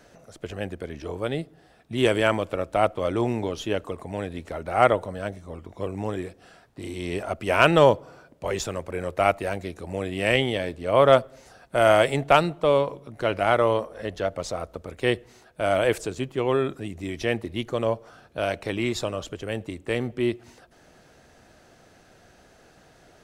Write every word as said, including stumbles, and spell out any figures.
specialmente per i giovani. Lì abbiamo trattato a lungo sia col comune di Caldaro come anche col comune di Appiano, poi sono prenotati anche i comuni di Egna e di Ora. Uh, intanto Caldaro è già passato perché uh, F C Südtirol, i dirigenti dicono uh, che lì sono specialmente i tempi